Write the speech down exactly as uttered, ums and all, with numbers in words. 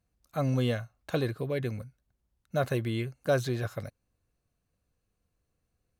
आं मैया थालिरखौ बायदोंमोन, नाथाय बेयो गाज्रि जाखानाय।